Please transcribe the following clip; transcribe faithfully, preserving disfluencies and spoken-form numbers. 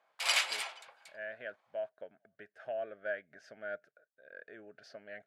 helt bakom betalvägg, som är ett ord som